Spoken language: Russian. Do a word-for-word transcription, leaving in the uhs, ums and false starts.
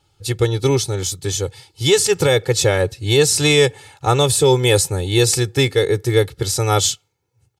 типа не трушно или что-то еще. Если трек качает, если оно все уместно, если ты, ты как персонаж